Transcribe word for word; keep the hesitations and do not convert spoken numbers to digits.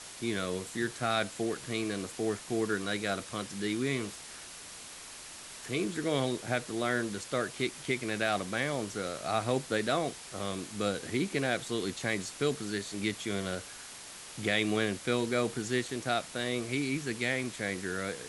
You know, if you're tied fourteen in the fourth quarter and they got to punt to D. Williams, teams are going to have to learn to start kick, kicking it out of bounds. Uh, I hope they don't, um, but he can absolutely change his field position, get you in a game-winning field goal position type thing. He, he's a game changer. Uh,